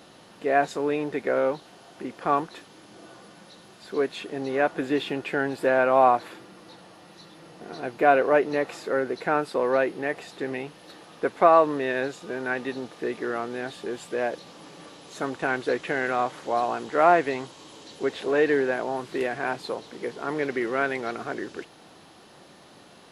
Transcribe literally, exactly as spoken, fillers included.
gasoline to go, be pumped. Switch in the up position turns that off. I've got it right next, or the console right next to me. The problem is, and I didn't figure on this, is that sometimes I turn it off while I'm driving, which later that won't be a hassle because I'm going to be running on one hundred percent.